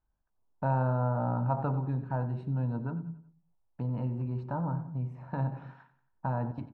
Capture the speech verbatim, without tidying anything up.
Ee, hatta bugün kardeşimle oynadım. Beni ezdi geçti ama neyse. Ee,